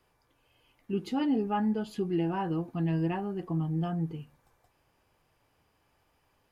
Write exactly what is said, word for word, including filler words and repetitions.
Luchó en el bando sublevado con el grado de comandante.